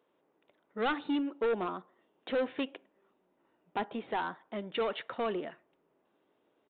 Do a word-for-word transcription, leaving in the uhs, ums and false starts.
Rahim Omar, Taufik Batisa and George Collier.